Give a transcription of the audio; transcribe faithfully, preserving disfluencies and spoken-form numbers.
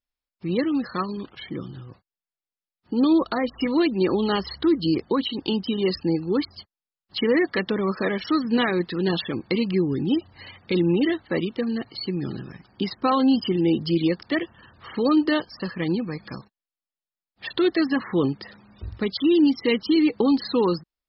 Веру Михайловну Шленову. Ну, а сегодня у нас в студии очень интересный гость, человек, которого хорошо знают в нашем регионе, Эльмира Фаритовна Семенова, исполнительный директор фонда «Сохрани Байкал». Что это за фонд? По чьей инициативе он создан?